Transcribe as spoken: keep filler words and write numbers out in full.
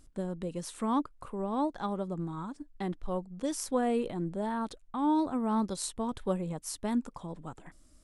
The biggest frog crawled out of the mud and poked this way and that all around the spot where he had spent the cold weather.